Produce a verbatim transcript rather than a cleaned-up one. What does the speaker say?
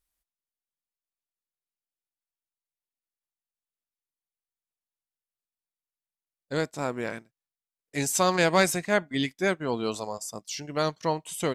Evet abi yani. İnsan ve yapay zeka birlikte yapıyor oluyor o zaman sanat. Çünkü ben promptu